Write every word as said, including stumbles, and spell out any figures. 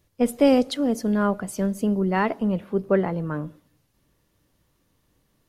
Este hecho es una ocasión singular en el fútbol alemán.